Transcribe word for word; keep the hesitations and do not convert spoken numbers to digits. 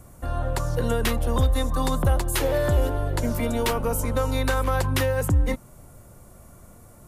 Tell her the truth, him too toxic. Him feel you a go sit down in a madness.